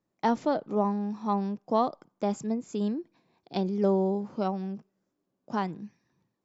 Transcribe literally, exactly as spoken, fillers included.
Alfred Wong Hong Kwok Desmond Sim and Loh Hoong Kwan